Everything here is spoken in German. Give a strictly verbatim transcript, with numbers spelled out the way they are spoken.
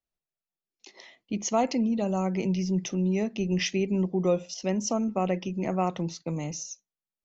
Die zweite Niederlage in diesem Turnier gegen Schweden Rudolf Svensson war dagegen erwartungsgemäß.